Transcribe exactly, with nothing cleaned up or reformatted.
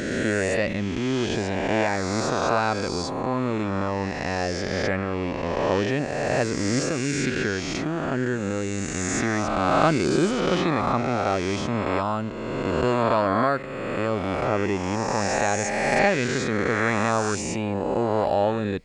and he was an A I research lab that was formerly known as Generally Intelligent, has recently secured two hundred million dollars in Series B funding. This is pushing the company's valuation beyond the billion dollar mark. It'll be coveted unicorn status. It's kind of interesting because right now we're seeing overall in the